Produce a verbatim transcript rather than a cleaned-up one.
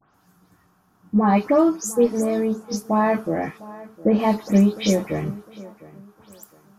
Michael is married to Barbara; they have three children.